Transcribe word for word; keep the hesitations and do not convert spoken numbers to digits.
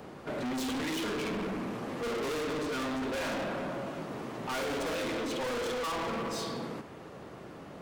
do some research on them. But it really comes down to that. I will tell you, as far as confidence,